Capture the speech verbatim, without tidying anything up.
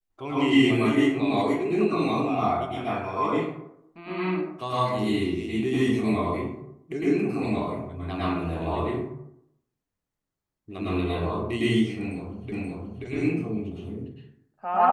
Con gì mà đi con ngồi đứng con ngồi mà đi làm hỏi. Con gì khi đi con ngồi đứng không ngồi mà nằm là mỏi. Nằm là mỏi, đi không ngồi, đứng ngồi, đứng không ngồi.